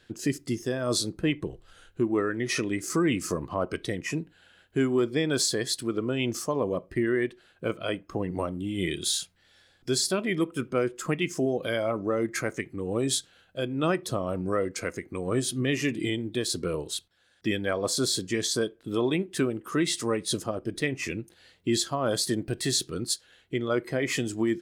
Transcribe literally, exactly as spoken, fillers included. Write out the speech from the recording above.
fifty thousand people who were initially free from hypertension, who were then assessed with a mean follow-up period of eight point one years. The study looked at both twenty-four hour road traffic noise and nighttime road traffic noise measured in decibels. The analysis suggests that the link to increased rates of hypertension is highest in participants in locations with